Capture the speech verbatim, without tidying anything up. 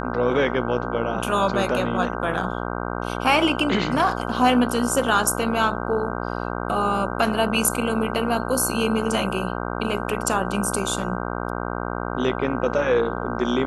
Drawback है बहुत बड़ा, ड्रॉबैक सोता है नहीं बहुत है। बड़ा है, लेकिन ना हर मतलब जैसे रास्ते में आपको पंद्रह बीस किलोमीटर में आपको ये मिल जाएंगे इलेक्ट्रिक चार्जिंग स्टेशन। लेकिन पता है, दिल्ली